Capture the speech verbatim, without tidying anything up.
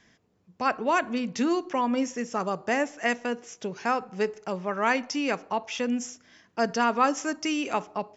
But what we do promise is our best efforts to help with a variety of options, a diversity of op-